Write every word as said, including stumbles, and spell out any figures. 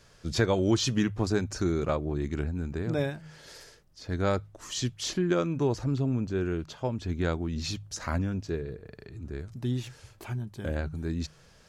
제가 오십일 퍼센트라고 얘기를 했는데요. 네. 제가 구십칠 년도 삼성 문제를 처음 제기하고 이십사 년째인데요. 근데 이십사 년째. 네, 근데 이